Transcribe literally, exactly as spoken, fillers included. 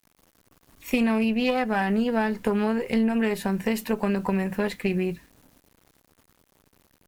Zinovieva Aníbal tomó el nombre de su ancestro cuando comenzó a escribir.